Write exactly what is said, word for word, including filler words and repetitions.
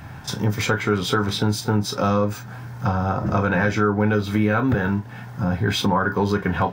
it's an infrastructure as a service instance of, uh, of an Azure Windows V M, then uh, here's some articles that can help